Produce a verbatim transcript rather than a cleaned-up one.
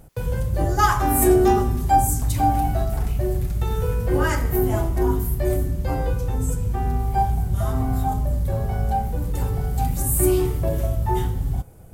Lots of monkeys jumping around. One fell off and bumped his head. Mom called the doctor. The doctor said, no.